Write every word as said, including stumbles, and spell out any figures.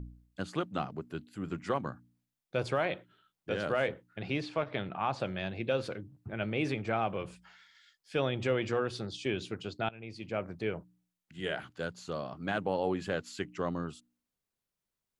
and Slipknot with the through the drummer. That's right. That's yeah. right. And he's fucking awesome, man. He does a, an amazing job of filling Joey Jordison's shoes, which is not an easy job to do. Yeah, that's uh, Madball always had sick drummers.